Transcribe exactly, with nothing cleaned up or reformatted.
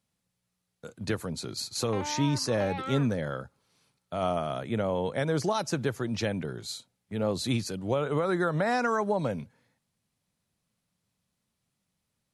differences. So she said in there, uh, you know, and there's lots of different genders. You know, so he said, whether you're a man or a woman.